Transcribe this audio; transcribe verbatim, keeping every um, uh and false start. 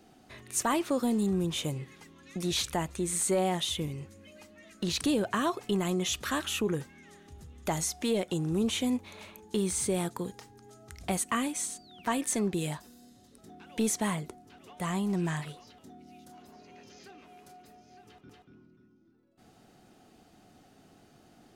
Zwei Wochen in München. Die Stadt ist sehr schön. Ich gehe auch in eine Sprachschule. Das Bier in München ist sehr gut. Es heißt Weizenbier. Bis bald, deine Marie.